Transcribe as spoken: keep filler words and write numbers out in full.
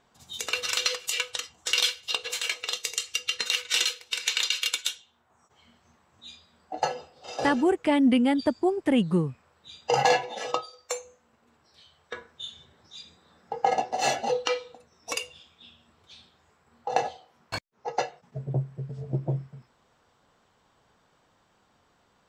Taburkan dengan tepung terigu.